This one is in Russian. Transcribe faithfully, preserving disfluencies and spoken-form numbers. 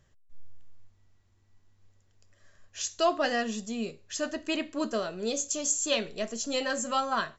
что подожди что то перепутала мне сейчас семь я точнее назвала